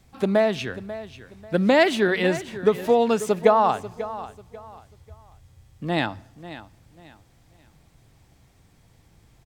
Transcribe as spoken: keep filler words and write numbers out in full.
the measure. The measure is the fullness of God. Now, now,